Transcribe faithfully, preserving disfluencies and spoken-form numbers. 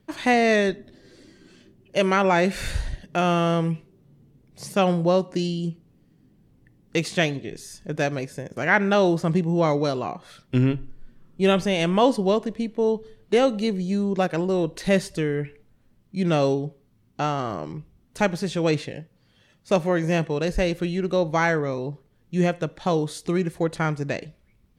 I've had in my life um, some wealthy exchanges, if that makes sense. Like I know some people who are well off. Mm-hmm. You know what I'm saying? And most wealthy people, they'll give you like a little tester, you know, um, type of situation. So for example, they say for you to go viral, you have to post three to four times a day.